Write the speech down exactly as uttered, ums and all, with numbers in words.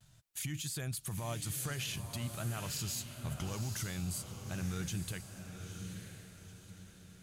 FutureSense provides a fresh, deep analysis of global trends and emergent technologies.